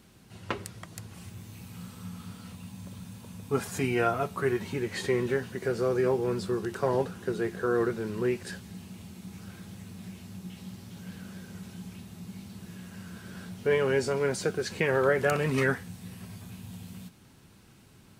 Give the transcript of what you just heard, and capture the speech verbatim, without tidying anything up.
with the uh, upgraded heat exchanger, because all the old ones were recalled because they corroded and leaked. But anyways, I'm going to set this camera right down in here.